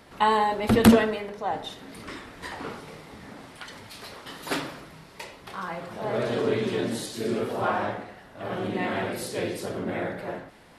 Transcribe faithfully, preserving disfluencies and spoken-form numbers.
Um, if you'll join me in the pledge. I pledge allegiance to the flag of the United States of America